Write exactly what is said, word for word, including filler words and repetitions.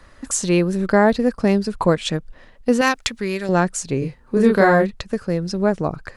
Laxity with regard to the claims of courtship is apt to breed a laxity with regard to the claims of wedlock.